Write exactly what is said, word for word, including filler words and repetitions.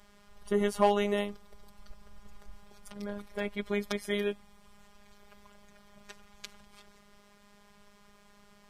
to his holy name. Amen. Thank you. Please be seated.